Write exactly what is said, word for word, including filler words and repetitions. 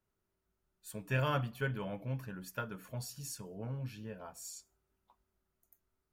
Son terrain habituel de rencontre est le stade Francis Rongiéras.